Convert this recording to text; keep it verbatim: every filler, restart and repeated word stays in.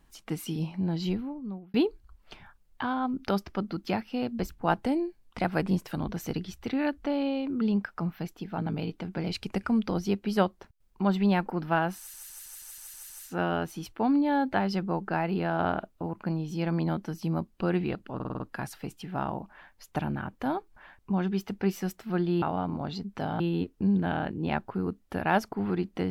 участниците си на живо, на уви. А достъпът до тях е безплатен. Трябва единствено да се регистрирате. Линка към фестивала намерите в бележките към този епизод. Може би някой от вас а, си спомня, даже България организира миналата зима първия подкаст фестивал в страната. Може би сте присъствали, може да и на някой от разговорите